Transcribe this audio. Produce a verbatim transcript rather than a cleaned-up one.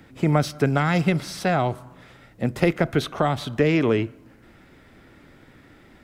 He must deny himself and take up his cross daily